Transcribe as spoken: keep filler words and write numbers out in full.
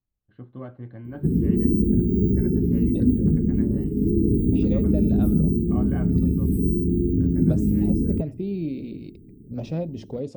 شفت وقت كان نازل في العيد ال... كان نازل في العيد بس مش فاكر كان انهي عيد. مش بس هو العيد ده اللي كان قبله. اه اللي قبله بالظبط. كان نازل بس في العيد. تحس كان في مشاهد مش كويسة